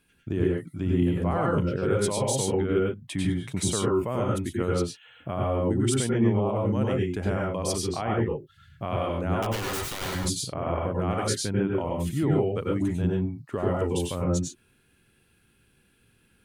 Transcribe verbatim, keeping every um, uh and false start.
the the environment, but it's also good to conserve funds because uh, we were spending a lot of money to have buses idle. Uh, now funds uh, are not expended on fuel, but we can then drive those funds